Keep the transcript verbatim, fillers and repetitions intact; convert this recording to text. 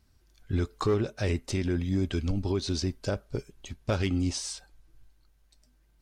Le col a été le lieu de nombreuses étapes du Paris-Nice.